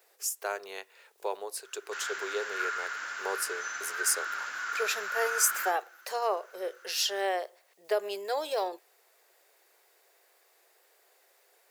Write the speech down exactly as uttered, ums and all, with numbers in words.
w stanie pomóc, czy potrzebujemy jednak mocy z wysoka? Proszę Państwa, to, że dominują